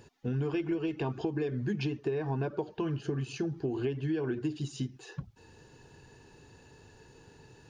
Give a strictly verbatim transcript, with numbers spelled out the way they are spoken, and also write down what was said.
On ne réglerait qu'un problème budgétaire en apportant une solution pour réduire le déficit.